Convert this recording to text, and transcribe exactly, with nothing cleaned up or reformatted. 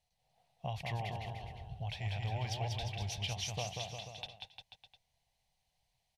After all, what he had always wanted was just that.